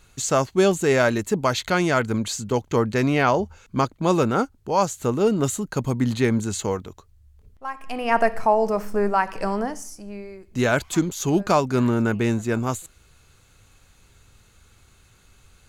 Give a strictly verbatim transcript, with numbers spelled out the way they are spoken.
South Wales Eyaleti Başkan Yardımcısı Doktor Danielle McMullen'a bu hastalığı nasıl kapabileceğimizi sorduk. Diğer tüm soğuk algınlığına benzeyen hastalık